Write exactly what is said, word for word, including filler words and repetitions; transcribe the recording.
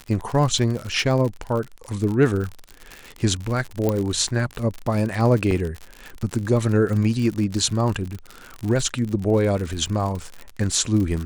In crossing a shallow part of the river, his black boy was snapped up by an alligator, but the governor immediately dismounted, rescued the boy out of his mouth, and slew him.